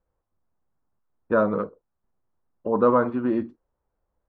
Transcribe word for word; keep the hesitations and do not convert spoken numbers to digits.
Yani o da bence bir et-